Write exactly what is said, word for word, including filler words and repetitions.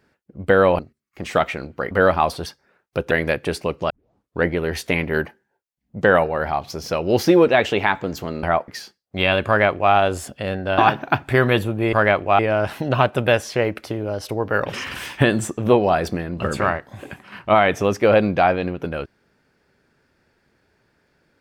barrel construction break barrel houses, but during that just looked like regular standard barrel warehouses. So we'll see what actually happens when they're out. Yeah, they probably got wise, and uh, pyramids would be probably got wise, uh, not the best shape to uh, store barrels. Hence the wise man bourbon. That's right. All right, so let's go ahead and dive in with the notes.